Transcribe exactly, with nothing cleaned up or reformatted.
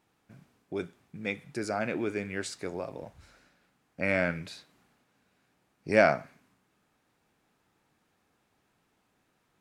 with make design it within your skill level. And yeah.